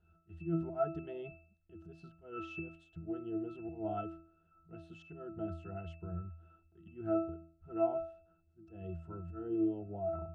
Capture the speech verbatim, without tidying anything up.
If you have lied to me, if this is but a shift to win your miserable life, rest assured, Master Ashburn, that you have put off the day for a very little while.